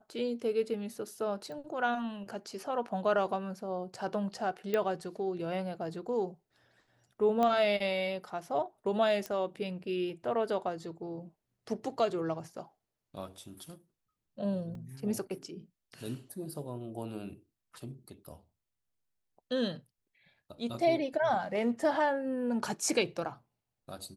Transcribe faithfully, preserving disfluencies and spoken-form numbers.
지 되게 재밌었어. 친구랑 같이 서로 번갈아 가면서 자동차 빌려 가지고 여행해 가지고 로마에 가서 로마에서 비행기 떨어져 가지고 북부까지 올라갔어. 아, 진짜? 어, 어, 재밌었겠지. 렌트해서 간 거는 재밌겠다. 응. 나, 나도, 이태리가 렌트하는 가치가 있더라. 아,